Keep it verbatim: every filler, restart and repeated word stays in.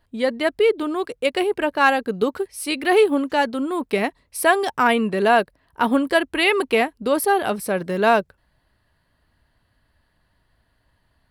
यद्यपि दुनूक एकहि प्रकारक दुःख शीघ्रहि हुनका दुनूकेँ सङ्ग आनि देलक आ हुनकर प्रेमकेँ दोसर अवसर देलक।